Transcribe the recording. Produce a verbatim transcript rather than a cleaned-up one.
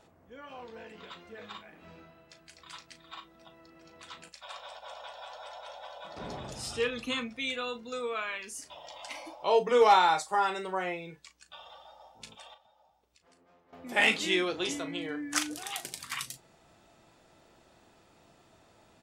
You're already a dead man. Still can't beat old Blue Eyes. Oh, Blue Eyes, crying in the rain. Thank you, at least I'm here.